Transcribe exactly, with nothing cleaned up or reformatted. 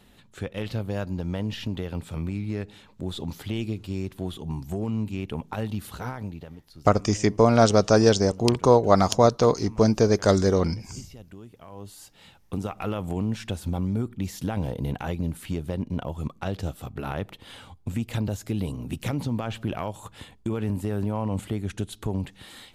für älter werdende Menschen, deren Familie, wo es um Pflege geht, wo es um Wohnen geht, um all die Fragen, die damit zusammenhängen. Participó en las batallas de Aculco, Guanajuato y Puente de Calderón. Es ist ja durchaus unser aller Wunsch, dass man möglichst lange in den eigenen vier Wänden auch im Alter verbleibt. Und wie kann das gelingen? Wie kann zum Beispiel auch über den Senioren- und Pflegestützpunkt